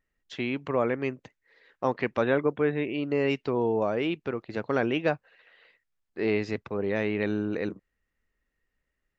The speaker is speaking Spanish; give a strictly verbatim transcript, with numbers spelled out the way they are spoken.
Sí, probablemente. Aunque pase algo pues inédito ahí, pero quizá con la liga eh, se podría ir el, el